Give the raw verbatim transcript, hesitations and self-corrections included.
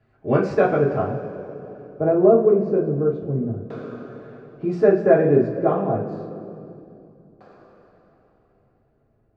One step at a time. But I love what he says in verse twenty-nine. He says that it is God's